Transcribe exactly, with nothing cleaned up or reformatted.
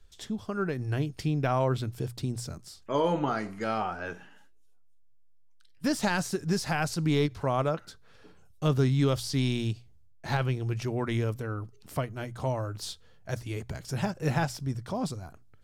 two hundred nineteen dollars and fifteen cents. Oh my God. This has to, this has to be a product of the U F C having a majority of their fight night cards at the Apex. It, ha- it has to be the cause of that.